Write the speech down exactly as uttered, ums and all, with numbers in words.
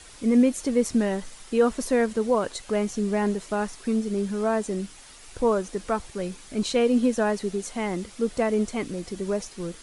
In the midst of this mirth, the officer of the watch, glancing round the fast crimsoning horizon, paused abruptly, and shading his eyes with his hand, looked out intently to the westward.